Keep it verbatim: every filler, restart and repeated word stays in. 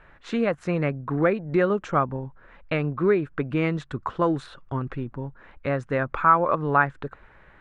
She had seen a great deal of trouble, and grief begins to close on people as their power of life declines.